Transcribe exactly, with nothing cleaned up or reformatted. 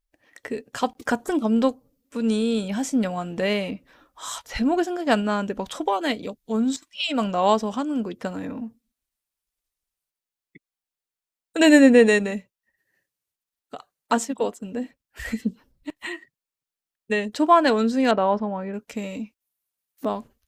그 가- 같은 감독분이 하신 영화인데 아, 제목이 생각이 안 나는데 막 초반에 여- 원숭이 막 나와서 하는 거 있잖아요. 네네네네네네. 아, 아실 것 같은데. 네, 초반에 원숭이가 나와서 막 이렇게 막